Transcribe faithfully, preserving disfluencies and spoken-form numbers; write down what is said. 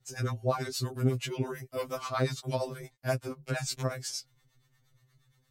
and a wide assortment of jewelry of the highest quality at the best price.